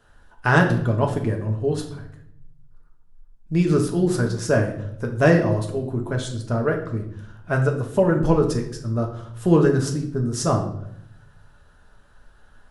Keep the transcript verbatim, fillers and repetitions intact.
and had gone off again on horseback. Needless also to say that they asked awkward questions directly, and that the foreign politics and the falling asleep in the sun